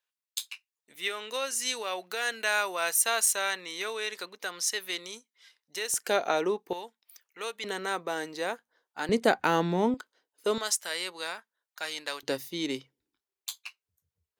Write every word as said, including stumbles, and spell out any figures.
Viongozi wa Uganda wa sasa ni Yoweri Kaguta Museveni, Jessica Alupo, Robinah Nabbanja, Anita Among, Thomas Tayebwa, Kahinda Utafire.